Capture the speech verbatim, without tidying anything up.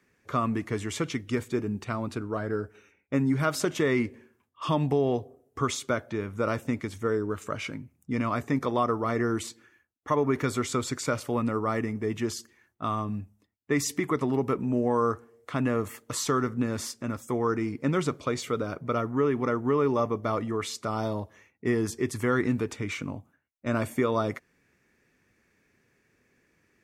come because you're such a gifted and talented writer, and you have such a humble perspective that I think is very refreshing. You know, I think a lot of writers, probably because they're so successful in their writing, they just, um, they speak with a little bit more kind of assertiveness and authority. And there's a place for that. But I really, what I really love about your style is it's very invitational. And I feel like